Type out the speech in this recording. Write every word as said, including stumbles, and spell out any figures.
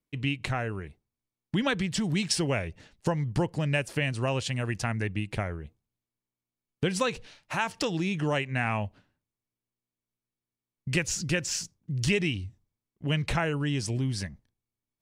they beat Kyrie. We might be two weeks away from Brooklyn Nets fans relishing every time they beat Kyrie. There's like half the league right now gets gets giddy when Kyrie is losing.